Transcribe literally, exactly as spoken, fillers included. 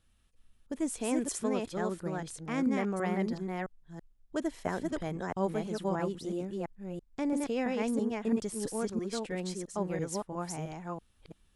with his hands full of telegrams and memoranda, with a fountain pen over his right ear, and his hair hanging in disorderly strings over his forehead.